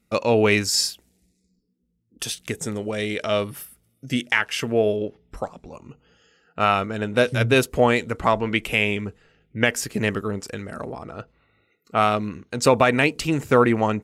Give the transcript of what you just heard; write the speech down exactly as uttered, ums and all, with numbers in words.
always just gets in the way of the actual problem. Um, and in that, at this point, the problem became Mexican immigrants and marijuana. Um, and so by nineteen thirty-one,